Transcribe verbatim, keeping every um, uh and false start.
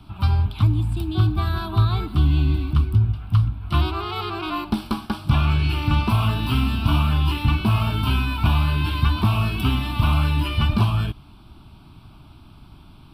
Can you see me now? I'm here. Marlin, Marlin, Marlin, Marlin, Marlin, Marlin, Marlin, Marlin.